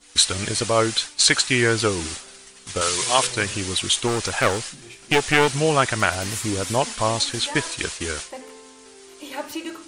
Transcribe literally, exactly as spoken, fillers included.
Livingstone is about sixty years old, though after he was restored to health, he appeared more like a man who had not passed his fiftieth year.